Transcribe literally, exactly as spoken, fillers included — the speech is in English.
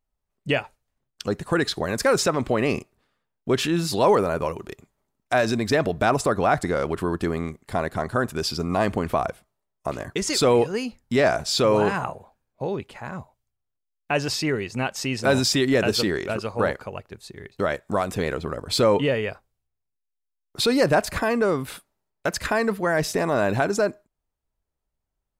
Yeah. Like the critic score. And it's got a seven point eight, which is lower than I thought it would be. As an example, Battlestar Galactica, which we were doing kind of concurrent to this, is a nine point five on there. Is it so, really? Yeah. So wow. Holy cow. As a series, not seasonal. As a series, yeah, the a, series. As a whole right. collective series. Right. Rotten Tomatoes or whatever. So yeah, yeah. So yeah, that's kind of that's kind of where I stand on that. How does that